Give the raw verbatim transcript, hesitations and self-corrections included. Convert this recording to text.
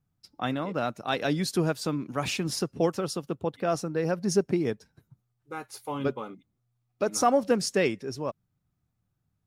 I know that. I, I used to have some Russian supporters of the podcast, and they have disappeared. That's fine but, by me. But no. Some of them stayed as well.